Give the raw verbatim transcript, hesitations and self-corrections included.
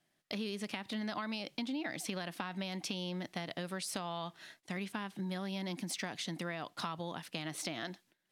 He's a captain in the Army Engineers. He led a five-man team that oversaw thirty-five million dollars in construction throughout Kabul, Afghanistan.